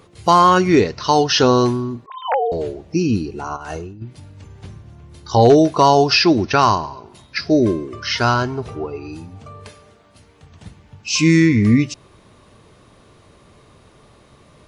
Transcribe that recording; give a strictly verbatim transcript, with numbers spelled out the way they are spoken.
八月涛声口地来，头高数丈触山回。须臾